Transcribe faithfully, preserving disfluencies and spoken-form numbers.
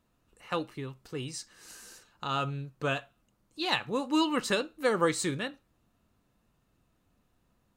help you, please. Um, but yeah, we'll we'll return very very soon then.